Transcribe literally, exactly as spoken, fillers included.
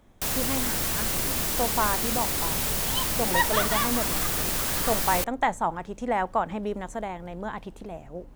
ที่ให้หาโซฟาที่บอกไปส่งเรฟเฟอเรนซ์ไปให้หมดส่งไปตั้งแต่สองอาทิตย์ที่แล้วก่อนให้บรีฟนักแสดงในเมื่ออาทิตย์ที่แล้ว